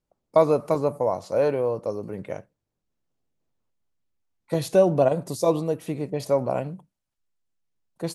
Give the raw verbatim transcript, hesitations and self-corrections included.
Estás a, estás a falar sério ou estás a brincar? Castelo Branco, tu sabes onde é que fica Castelo Branco?